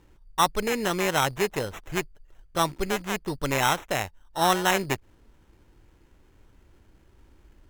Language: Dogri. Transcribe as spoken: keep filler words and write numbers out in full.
अपने नमें राज्य च स्थित कंपनी गी तुप्पने आस्तै ऑनलाइन दिक्खो।